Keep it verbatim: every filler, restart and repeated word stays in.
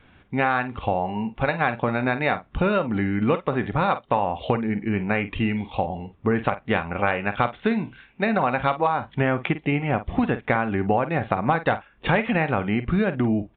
งานของพนักงานคนนั้นเนี่ยเพิ่มหรือลดประสิทธิภาพต่อคนอื่นๆในทีมของบริษัทอย่างไรนะครับซึ่งแน่นอนนะครับว่าแนวคิดนี้เนี่ยผู้จัดการหรือบอสเนี่ยสามารถจะใช้คะแนนเหล่านี้เพื่อดู